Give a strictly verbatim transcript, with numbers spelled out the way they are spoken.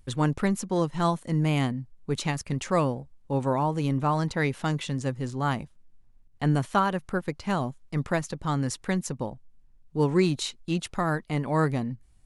There's one principle of health in man which has control over all the involuntary functions of his life, and the thought of perfect health impressed upon this principle will reach each part and organ